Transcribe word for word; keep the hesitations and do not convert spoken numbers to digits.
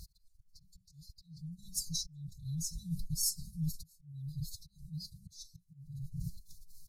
Die Linie zwischen den Gräsern und Ästen musste von den Hüftern nicht überschritten werden.